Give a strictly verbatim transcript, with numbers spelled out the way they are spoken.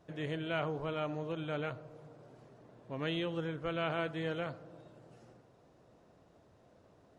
يهده الله فلا مضل له ومن يضلل فلا هادي له